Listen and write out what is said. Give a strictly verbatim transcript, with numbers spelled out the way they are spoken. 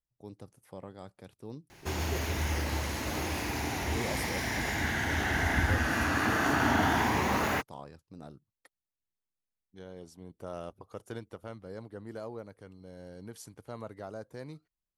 كنت بتتفرج على الكرتون؟ ايه اسوأ كرتون خلاك تعيط من قلبك؟ يا ياسمين، انت فكرتني. انت فاهم بايام جميله قوي. انا كان آه، نفسي انت فاهم ارجع لها تاني.